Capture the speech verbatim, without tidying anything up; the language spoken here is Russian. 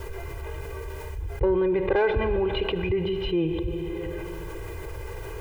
Полнометражные мультики для детей.